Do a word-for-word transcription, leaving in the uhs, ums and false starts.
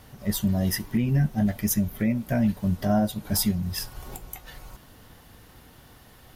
Es una disciplina a la que se enfrenta en contadas ocasiones.